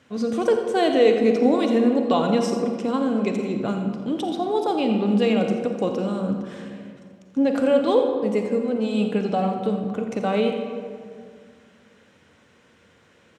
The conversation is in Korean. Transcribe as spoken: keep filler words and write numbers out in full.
무슨 프로젝트에 대해 그게 도움이 되는 것도 아니었어. 그렇게 하는 게 되게 난 엄청 소모적인 논쟁이라 느꼈거든. 근데 그래도 이제 그분이 그래도 나랑 좀 그렇게 나이